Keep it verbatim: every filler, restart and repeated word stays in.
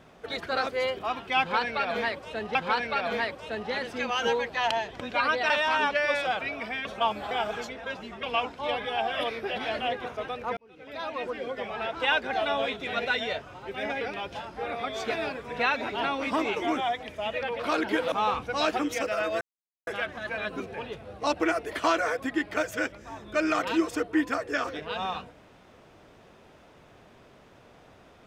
किस तरह से अब क्या भाजपा विधायक संजय भाजपा विधायक संजय सिंह को क्या है कहां का स्प्रिंग है का हवेली पे डीपल आउट किया गया है और इनका कहना है कि सदन क्या घटना हुई थी बताइए क्या घटना हुई थी कल के आज हम अपना दिखा रहे थे कि कैसे कल लाठियों से पीटा गया है।